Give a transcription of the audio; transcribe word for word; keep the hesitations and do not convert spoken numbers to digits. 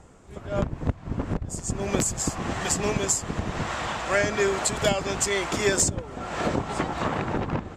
This is Loomis, Miss Loomis, brand new two thousand ten Kia Soul.